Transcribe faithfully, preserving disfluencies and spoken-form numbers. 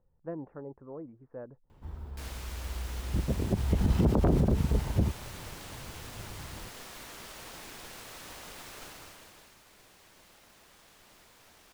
Then, turning to the lady, he said,